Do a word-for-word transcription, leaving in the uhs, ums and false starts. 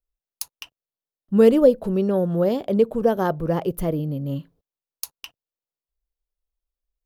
Mweri wa ikumi na ũmwe nĩ kuraga mbura ĩtarĩ nene.